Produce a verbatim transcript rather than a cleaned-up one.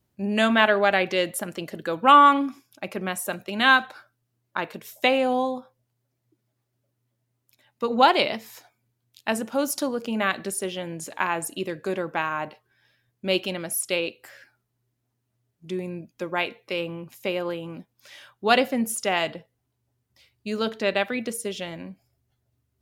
no matter what I did, something could go wrong. I could mess something up. I could fail. But what if, as opposed to looking at decisions as either good or bad, making a mistake, doing the right thing, failing, what if instead you looked at every decision